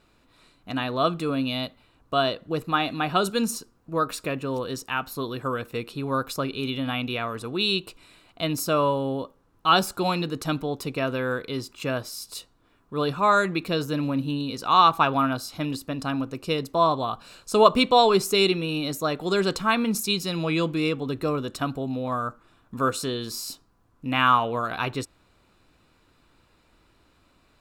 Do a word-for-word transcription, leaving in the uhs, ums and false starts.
and I love doing it. But with my, my husband's work schedule is absolutely horrific. He works like eighty to ninety hours a week. And so us going to the temple together is just really hard, because then when he is off, I want us him to spend time with the kids, blah, blah, blah. So what people always say to me is like, well, there's a time and season where you'll be able to go to the temple more versus now, where I just...